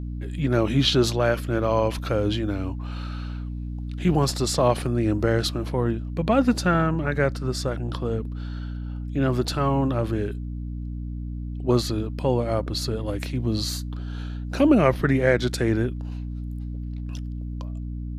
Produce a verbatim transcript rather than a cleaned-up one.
you know, he's just laughing it off because, you know, he wants to soften the embarrassment for you. But by the time I got to the second clip, you know, the tone of it was the polar opposite. Like, he was coming off pretty agitated.